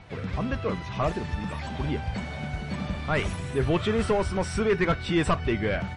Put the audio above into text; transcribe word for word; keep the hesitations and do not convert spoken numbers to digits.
これ、さんレッドラルとして貼られてるの無理か。これいいや。はい。で、墓地リソースも全てが消え去っていく。